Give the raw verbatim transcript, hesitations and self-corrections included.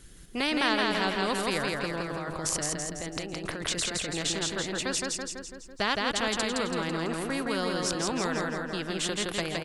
Nay, madam, have no fear, the Lord of Arkell said, bending in courteous recognition of her interest. That which I do of mine own free will is no murder, even should it fail.